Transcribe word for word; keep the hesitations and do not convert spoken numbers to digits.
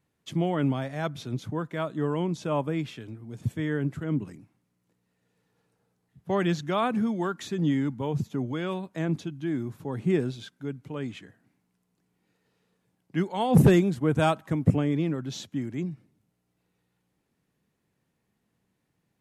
Much more in my absence, work out your own salvation with fear and trembling. For it is God who works in you both to will and to do for his good pleasure. Do all things without complaining or disputing,